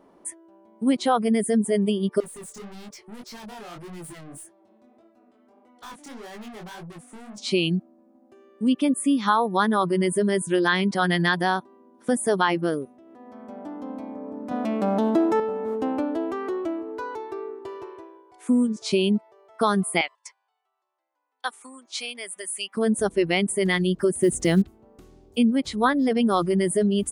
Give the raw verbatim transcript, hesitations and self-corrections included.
Which organisms in the ecosystem eat which other organisms? After learning about the food chain, we can see how one organism is reliant on another for survival. Food chain concept. A food chain is the sequence of events in an ecosystem in which one living organism eats